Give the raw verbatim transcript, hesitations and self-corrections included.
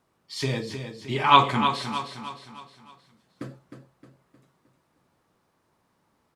said the alchemist.